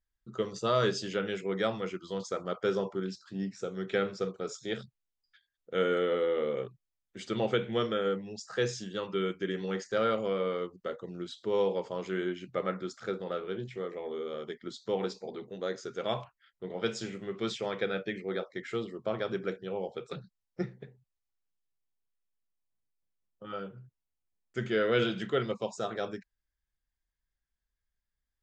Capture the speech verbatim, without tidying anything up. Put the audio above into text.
comme ça. Et si jamais je regarde, moi, j'ai besoin que ça m'apaise un peu l'esprit, que ça me calme, ça me fasse rire. Euh, Justement, en fait, moi, ma- mon stress, il vient de- d'éléments extérieurs, euh, bah, comme le sport. Enfin, j'ai, j'ai pas mal de stress dans la vraie vie, tu vois, genre le- avec le sport, les sports de combat, et cetera. Donc, en fait, si je me pose sur un canapé et que je regarde quelque chose, je veux pas regarder Black Mirror, en fait. Ouais. Donc, euh, ouais, j'ai- du coup, elle m'a forcé à regarder.